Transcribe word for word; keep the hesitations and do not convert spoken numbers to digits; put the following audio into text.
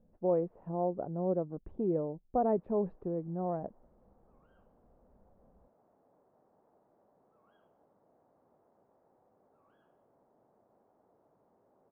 voice held a note of appeal, but I chose to ignore it.